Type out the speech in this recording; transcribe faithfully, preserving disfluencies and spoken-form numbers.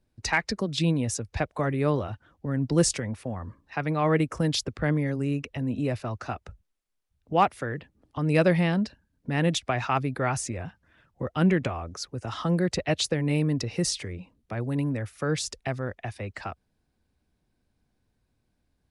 The tactical genius of Pep Guardiola were in blistering form, having already clinched the Premier League and the E F L Cup. Watford, on the other hand, managed by Javi Gracia, were underdogs with a hunger to etch their name into history by winning their first ever F A Cup.